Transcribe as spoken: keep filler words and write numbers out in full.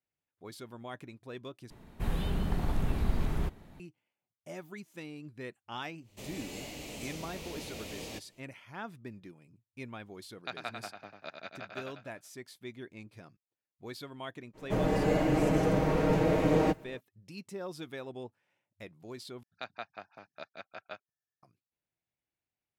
Voiceover Marketing Playbook is everything that I do in my voiceover business and have been doing in my voiceover business to build that six-figure income. Voiceover Marketing Playbook, fifth, details available at voiceover.